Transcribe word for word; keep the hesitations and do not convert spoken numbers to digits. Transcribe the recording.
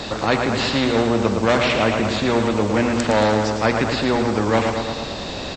I could see over the brush, I could see over the windfalls, I could see over the rough